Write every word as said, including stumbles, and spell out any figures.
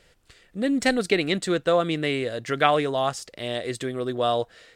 Nintendo's getting into it, though. I mean, they uh, Dragalia Lost uh, is doing really well.